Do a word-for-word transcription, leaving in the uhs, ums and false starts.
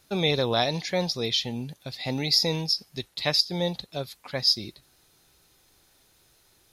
He also made a Latin translation of Henryson's "The Testament of Cresseid".